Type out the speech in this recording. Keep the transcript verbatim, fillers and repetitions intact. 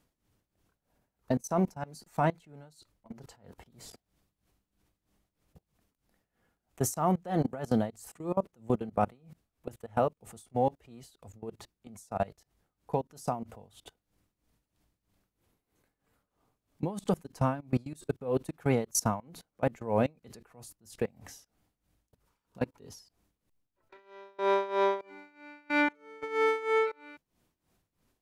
and sometimes fine-tuners on the tailpiece. The sound then resonates throughout the wooden body with the help of a small piece of wood inside, called the sound post. Most of the time we use a bow to create sound by drawing it across the strings, like this.